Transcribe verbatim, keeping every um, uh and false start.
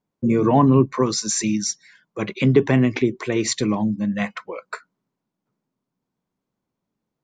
neuronal processes, but independently placed along the network.